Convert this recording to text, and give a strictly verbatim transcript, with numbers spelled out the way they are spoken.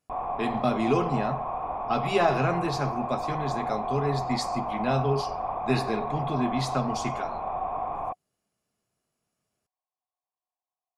En Babilonia había grandes agrupaciones de cantores disciplinados desde el punto de vista musical.